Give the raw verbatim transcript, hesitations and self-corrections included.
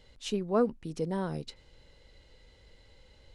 She won't be denied.